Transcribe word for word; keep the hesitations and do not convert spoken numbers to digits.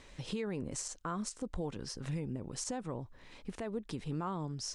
Hearing this, asked the porters, of whom there were several, if they would give him alms.